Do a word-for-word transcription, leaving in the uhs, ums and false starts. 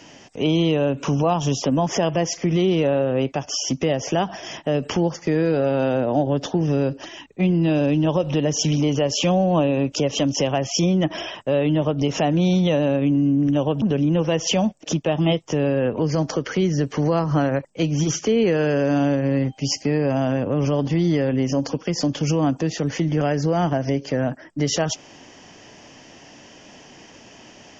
et euh, pouvoir justement faire basculer euh, et participer à cela euh, pour que euh, on retrouve une, une Europe de la civilisation euh, qui affirme ses racines, euh, une Europe des familles, euh, une, une Europe de l'innovation qui permette euh, aux entreprises de pouvoir euh, exister euh, puisque euh, aujourd'hui euh, les entreprises sont toujours un peu sur le fil du rasoir avec euh, des charges